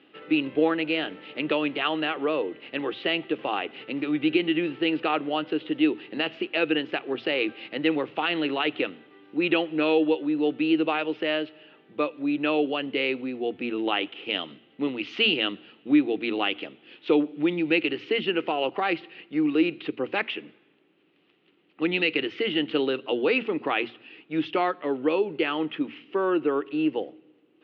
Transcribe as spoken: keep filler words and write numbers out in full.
being born again and going down that road, and we're sanctified and we begin to do the things God wants us to do. And that's the evidence that we're saved. And then we're finally like him. We don't know what we will be, the Bible says, but we know one day we will be like him. When we see him, we will be like him. So when you make a decision to follow Christ, you lead to perfection. When you make a decision to live away from Christ, you start a road down to further evil.